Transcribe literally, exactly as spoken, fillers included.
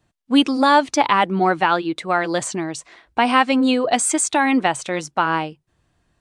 We'd love to add more value to our listeners by having you assist our investors by